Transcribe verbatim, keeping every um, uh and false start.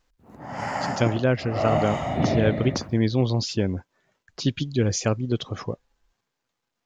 C'est un village-jardin qui abrite des maisons anciennes, typiques de la Serbie d'autrefois.